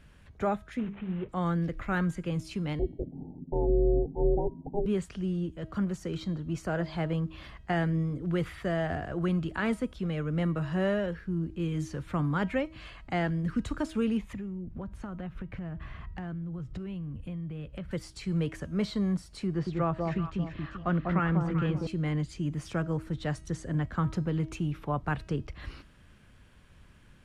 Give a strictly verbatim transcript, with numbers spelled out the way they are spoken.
draft treaty on the crimes against humanity. Obviously, a conversation that we started having um, with uh, Wendy Isaac. You may remember her, who is from Madre, um, who took us really through what South Africa um, was doing in their efforts to make submissions to this draft, draft treaty, treaty on, on crimes, crimes against humanity, the struggle for justice and accountability for apartheid.